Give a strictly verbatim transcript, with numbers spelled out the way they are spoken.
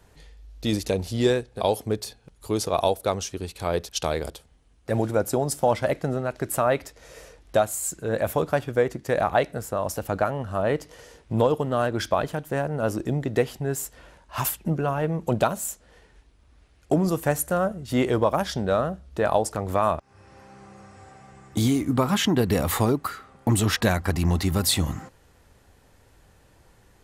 die sich dann hier auch mit größerer Aufgabenschwierigkeit steigert. Der Motivationsforscher Atkinson hat gezeigt, dass äh, erfolgreich bewältigte Ereignisse aus der Vergangenheit neuronal gespeichert werden, also im Gedächtnis haften bleiben, und das umso fester, je überraschender der Ausgang war. Je überraschender der Erfolg, umso stärker die Motivation.